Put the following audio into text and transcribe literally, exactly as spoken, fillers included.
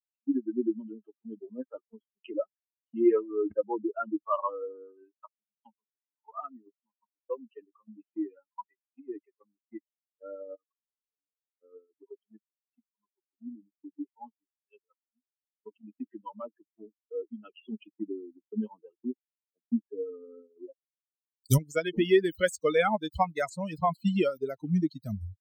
de donner le nom de notre premier bourgmestre, Alphonse Bouquet-là, qui est euh, d'abord de un de par euh, sa position en mais aussi en tant que homme, qui a quand même été un grand esprit, qui a quand même été euh, euh, de retourner positif pour notre commune, au niveau de défense, de la commune. Donc il n'était que normal que pour euh, une action qui était de, de première envergure, on puisse euh, la... Donc vous allez payer les frais scolaires des trente garçons et trente filles euh, de la commune de Kitambo.